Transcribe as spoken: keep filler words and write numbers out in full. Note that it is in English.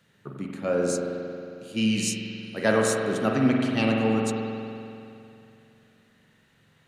because he's like, I don't, there's nothing mechanical that's